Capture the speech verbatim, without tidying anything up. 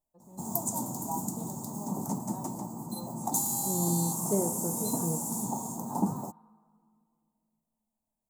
Mm, sí, eso sí es cierto.